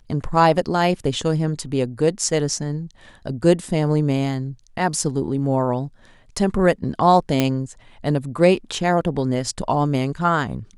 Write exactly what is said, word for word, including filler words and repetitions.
In private life, they show him to be a good citizen, a good family man, absolutely moral, temperate in all things, and of great charitableness to all mankind.